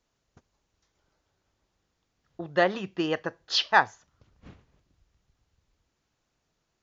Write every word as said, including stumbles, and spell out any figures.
удали ты этот час